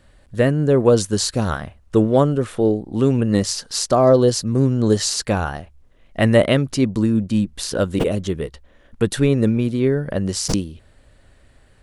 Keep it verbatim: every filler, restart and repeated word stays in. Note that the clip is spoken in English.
Then there was the sky, the wonderful, luminous, starless, moonless sky, and the empty blue deeps of the edge of it, between the meteor and the sea.